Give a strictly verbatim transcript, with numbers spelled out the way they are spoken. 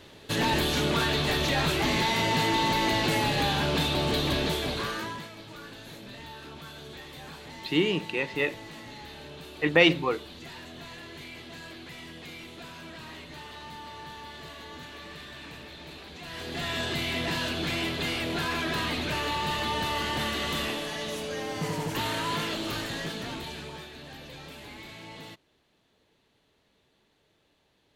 Sí, que es cierto. El béisbol.